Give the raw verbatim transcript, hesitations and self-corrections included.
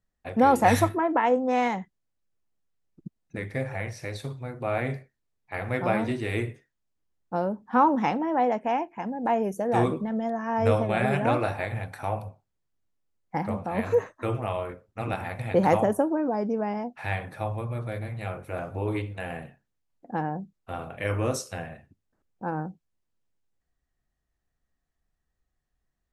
Nơi sản xuất máy bay nha. Thì cái hãng sản xuất máy bay, hãng máy bay Ờ, chứ gì. ừ, không, hãng máy bay là khác, hãng máy bay thì sẽ là Tôi Vietnam Airlines no hay là gì má, đó đó. là hãng hàng không. Hãng hàng Còn không. hãng, đúng rồi, nó là hãng Thì hàng hãng sản không. xuất máy bay đi ba. Hàng không với máy bay khác nhau là Boeing nè, Ờ. ờ, Airbus nè. Ờ.